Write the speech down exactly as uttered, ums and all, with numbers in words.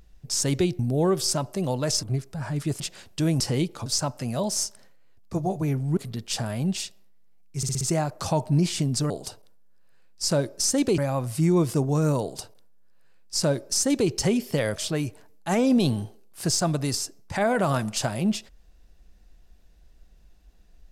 C B, more of something or less of behaviour, doing T of something else. But what we're looking to change is, is our cognitions. So C B T, our view of the world. So C B T therapy actually aiming for some of this paradigm change